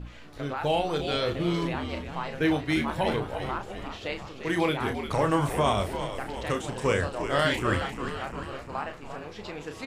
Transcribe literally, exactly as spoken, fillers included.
call and uh, who they will be caller. What do you want to do? Caller number five, Coach LeClaire. All right. Three.